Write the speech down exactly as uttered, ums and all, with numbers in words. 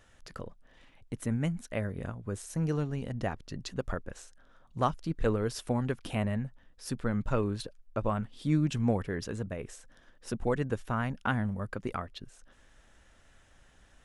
Its immense area was singularly adapted to the purpose. Lofty pillars formed of cannon, superimposed upon huge mortars as a base, supported the fine ironwork of the arches.